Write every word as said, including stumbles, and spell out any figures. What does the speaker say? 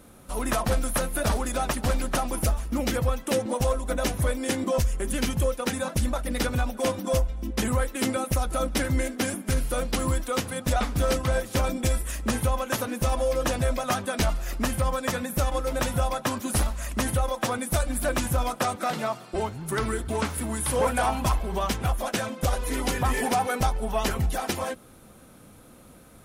Ulira when you sense na ulira ti when you tambuza numbe bonto kwa voluka da mfeningo ejindu tota ulira timba kenega na mgongo the right thing that start and came in this this time we will just fit the generation this nizaba this and nizaba olo ya nemba la jana nizaba niga nizaba olo ya nizaba tuntusa nizaba kwa nisa nisa nizaba kakanya on frame record si we so na mbakuba na for them thirty will bakuba when bakuba them can't find